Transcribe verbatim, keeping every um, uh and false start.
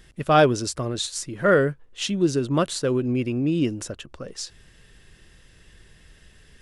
If I was astonished to see her, she was as much so in meeting me in such a place.